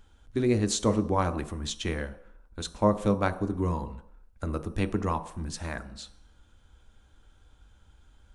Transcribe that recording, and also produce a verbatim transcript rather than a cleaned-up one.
Billy had started wildly from his chair as Clark fell back with a groan and let the paper drop from his hands.